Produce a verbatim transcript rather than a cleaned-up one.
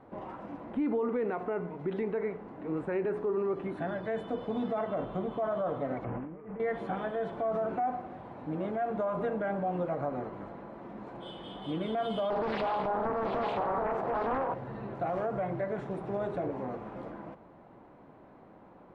কি বলবেন আপনার বিল্ডিংটাকে স্যানিটাইজ করবেন বা কি? স্যানিটাইজ তো খুবই দরকার, খুবই করা দরকার। এখন ইমিডিয়েট স্যানিটাইজ করা দরকার। মিনিমাম দশ দিন ব্যাংক বন্ধ রাখা দরকার। মিনিমাম দশ দিন বন্ধ রাখা, তারপরে ব্যাংকটাকে সুস্থভাবে চালু করা দরকার।